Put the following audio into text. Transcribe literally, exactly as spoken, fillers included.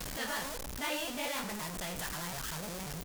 แล้วแบบได้ได้แรงบันดาลใจจากอะไรเหรอคะเรื่อง